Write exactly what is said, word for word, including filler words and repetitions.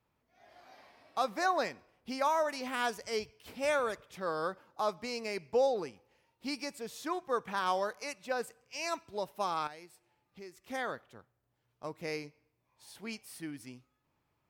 A villain. He already has a character of being a bully. He gets a superpower, it just amplifies his character. Okay, sweet Susie,